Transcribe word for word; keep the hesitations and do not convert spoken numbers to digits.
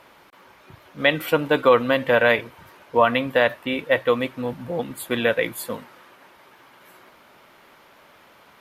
Men from the government arrive, warning that the atomic bombs will arrive soon.